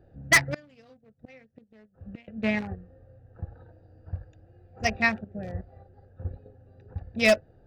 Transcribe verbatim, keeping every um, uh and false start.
Not really over players because they're bent down. It's like half a player. Yep.